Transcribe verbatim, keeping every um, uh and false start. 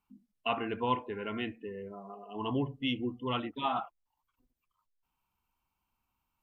apre le porte veramente a, a una multiculturalità.